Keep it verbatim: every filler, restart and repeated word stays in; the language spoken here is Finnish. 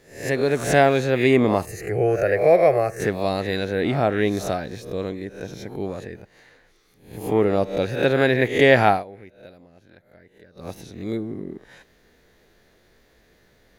Se, se oli se viime mattiskin huuteli koko matsin vaan siinä, se ihan ringsideissa, tuossa onkin itse asiassa se kuva siitä. Se Fudyn ottelu. Sitten se meni sinne kehään uhittelemaan sille kaikkia tosta. Se niin